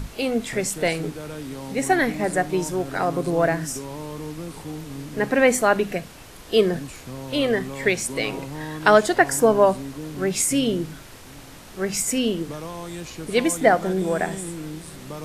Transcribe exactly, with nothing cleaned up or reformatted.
Interesting. Kde sa nachádza prízvuk alebo dôraz? Na prvej slabike. In. Interesting. Ale čo tak slovo receive? Receive. Kde by si dal ten dôraz?